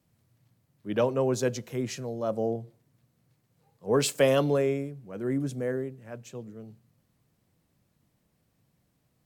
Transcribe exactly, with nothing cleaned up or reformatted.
We don't know his educational level or his family, whether he was married, had children.